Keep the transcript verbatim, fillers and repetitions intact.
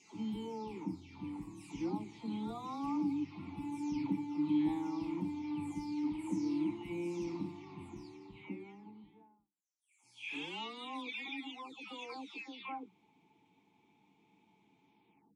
Walking along, down,